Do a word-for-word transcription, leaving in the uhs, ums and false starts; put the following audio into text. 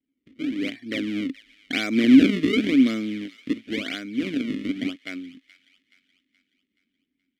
Iya, dan uh, memang dia memang kerjaannya memang makan